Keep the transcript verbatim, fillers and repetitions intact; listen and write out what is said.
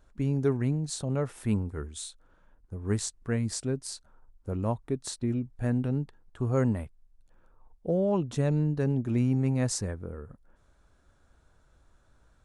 being the rings on her fingers, the wrist bracelets, the locket still pendant to her neck, all gemmed and gleaming as ever.